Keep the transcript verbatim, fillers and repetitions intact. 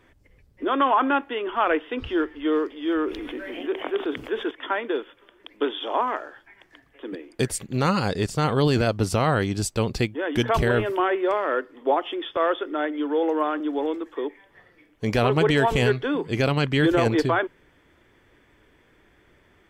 No, no, I'm not being hot. I think you're you're you're. This is this is kind of bizarre to me. It's not. It's not really that bizarre. You just don't take yeah, good care of. Yeah, you come lay in my yard watching stars at night, and you roll around, you roll in the poop. And got what, on my beer can. It got on my beer you know, can if too. I'm,